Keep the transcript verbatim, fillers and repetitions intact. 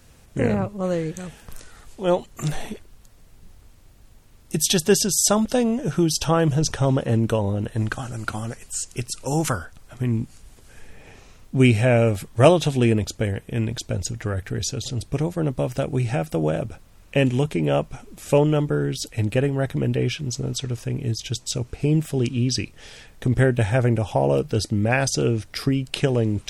Yeah. yeah. Well, there you go. Well, it's just, this is something whose time has come and gone and gone and gone. It's it's over. I mean, we have relatively inexp- inexpensive directory assistants, but over and above that, we have the web. And looking up phone numbers and getting recommendations and that sort of thing is just so painfully easy compared to having to haul out this massive tree-killing